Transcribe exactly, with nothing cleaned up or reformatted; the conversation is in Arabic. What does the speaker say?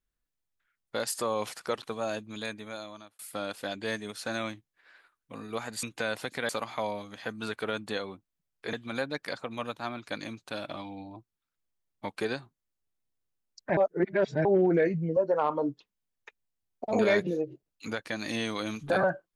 فاسطى افتكرت بقى عيد ميلادي بقى وانا في في اعدادي وثانوي. والواحد انت فاكر صراحة بيحب الذكريات دي قوي. عيد ميلادك اخر مرة اتعمل كان امتى او او كده؟ ده اول عيد ميلاد انا عملته. اول ده عيد ميلاد ده كان ايه وامتى؟ ده